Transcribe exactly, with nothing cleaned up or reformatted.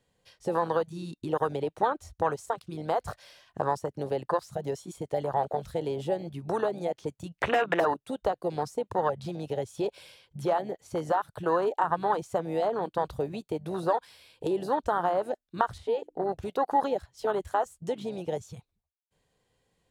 Ce vendredi, il remet les pointes pour le cinq mille mètres. Avant cette nouvelle course, Radio six est allé rencontrer les jeunes du Boulogne Athletic Club, là où tout a commencé pour Jimmy Gressier. Diane, César, Chloé, Armand et Samuel ont entre huit et douze ans et ils ont un rêve, marcher ou plutôt courir sur les traces de Jimmy Gressier.